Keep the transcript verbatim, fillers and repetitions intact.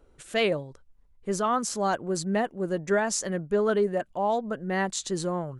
failed. His onslaught was met with address and ability that all but matched his own.